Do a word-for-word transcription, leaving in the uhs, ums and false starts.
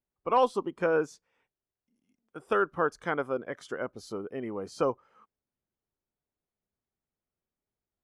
but also because the third part's kind of an extra episode anyway. So